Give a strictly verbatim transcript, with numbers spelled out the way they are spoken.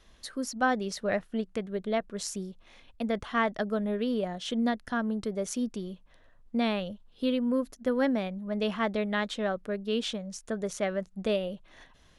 whose bodies were afflicted with leprosy, and that had a gonorrhea, should not come into the city. Nay, he removed the women when they had their natural purgations till the seventh day.